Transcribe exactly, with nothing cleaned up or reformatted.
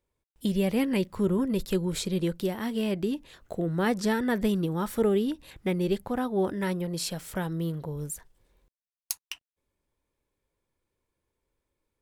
Iria rĩa Naikuru nĩ kĩgucĩrĩrio kĩa agendi kuma nja na thĩinĩ wa bũrũri na nĩ rĩkoragwo na nyoni cia flamingos.